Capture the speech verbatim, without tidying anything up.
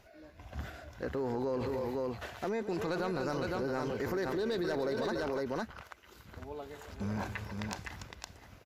এইটো হৈ গ'ল হৈ গ'ল আমি কোনফালে যাম নাজানো যাম এইফালে এইফালে মেবি যাব লাগিব না যাব লাগিব না হ'ব লাগে